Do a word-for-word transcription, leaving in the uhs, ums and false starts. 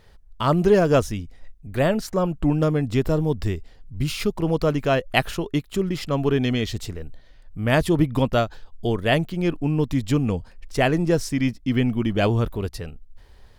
Andre Agassi, grand slam tournament জেতার মধ্যে বিশ্ব ক্রমতালিকায় একশো একচল্লিশ নম্বরে নেমে এসেছিলেন। ম্যাচ অভিজ্ঞতা ও র‍্যাঙ্কিংয়ের উন্নতির জন্য চ্যালেঞ্জার সিরিজ ইভেন্টগুলি ব্যবহার করেছেন।